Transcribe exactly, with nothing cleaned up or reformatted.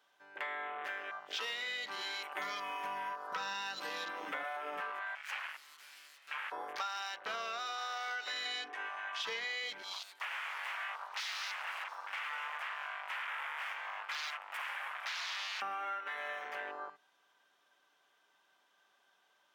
Shady Grove, my little love, my darling Shady. Darling.